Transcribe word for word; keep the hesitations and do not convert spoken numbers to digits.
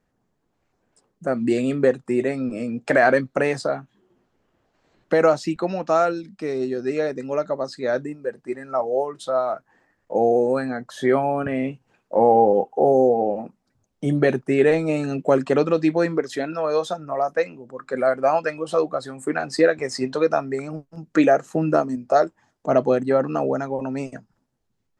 también invertir en, en crear empresas, pero así como tal que yo diga que tengo la capacidad de invertir en la bolsa o en acciones o, o invertir en, en cualquier otro tipo de inversión novedosa, no la tengo, porque la verdad no tengo esa educación financiera que siento que también es un pilar fundamental para poder llevar una buena economía.